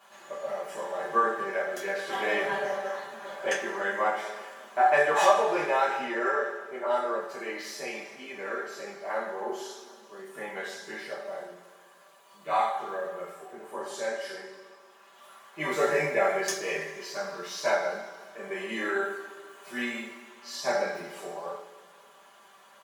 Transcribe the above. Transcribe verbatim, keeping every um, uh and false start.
uh, for my birthday. That was yesterday. Thank you very much. Uh, and they're probably not here in honor of today's saint either, Saint Ambrose, very famous bishop and doctor of the, in the fourth century. He was ordained on this day, December seventh, in the year three seventy-four.